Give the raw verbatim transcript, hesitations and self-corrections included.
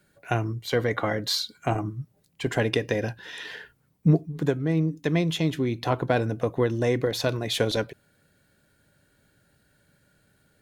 um, survey cards um, to try to get data. The main the main change we talk about in the book, where labor suddenly shows up